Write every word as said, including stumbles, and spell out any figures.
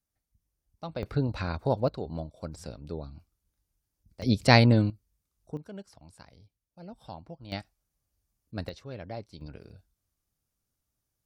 ต้องไปพึ่งพาพวกวัตถุมงคลเสริมดวงแต่อีกใจหนึ่งคุณก็นึกสงสัยว่าแล้วของพวกนี้มันจะช่วยเราได้จริงหรือ